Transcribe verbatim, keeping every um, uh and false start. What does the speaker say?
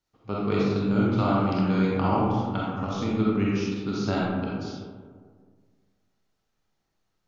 but wasted no time in going out and crossing the bridge to the sand pit.